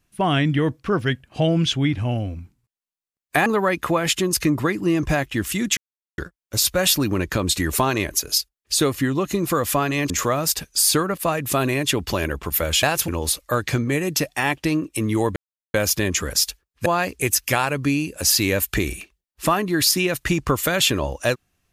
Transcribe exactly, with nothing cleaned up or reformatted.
Find your perfect home sweet home. Asking the right questions can greatly impact your future, especially when it comes to your finances. So if you're looking for a financial trust, certified financial planner professionals are committed to acting in your best interest. That's why it's got to be a C F P. Find your C F P professional at